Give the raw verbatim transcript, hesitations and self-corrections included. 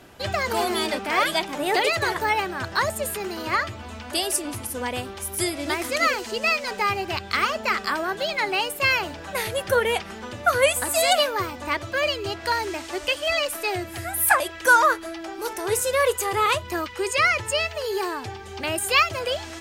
コーミーの香りが漂ってきた。どれもこれもおすすめよ。店主に誘われスツールにかける。まずは秘伝のタレであえたアワビの冷菜。何これ、おいしい。お汁はたっぷり煮込んだフカヒレスープ。最高。もっとおいしい料理ちょうだい。特上珍味よ。召し上がり。